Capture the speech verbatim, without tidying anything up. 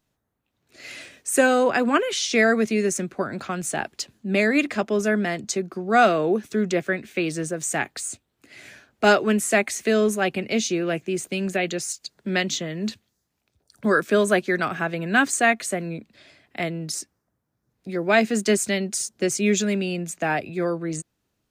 So I want to share with you this important concept. Married couples are meant to grow through different phases of sex. But when sex feels like an issue, like these things I just mentioned, or it feels like you're not having enough sex and and your wife is distant, this usually means that you're res-